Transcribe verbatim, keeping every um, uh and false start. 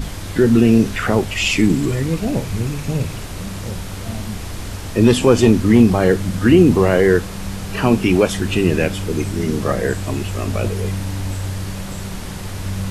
dribbling trout shoe. There you go. There you go. And this was in Greenbrier, Greenbrier County, West Virginia. That's where the Greenbrier comes from, by the way.